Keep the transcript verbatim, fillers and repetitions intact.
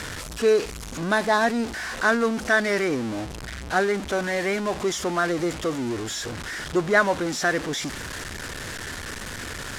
che magari allontaneremo, allontaneremo questo maledetto virus. Dobbiamo pensare positivo.